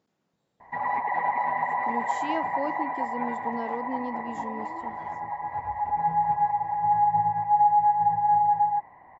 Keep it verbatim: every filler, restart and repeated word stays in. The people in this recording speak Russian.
включи охотники за международной недвижимостью.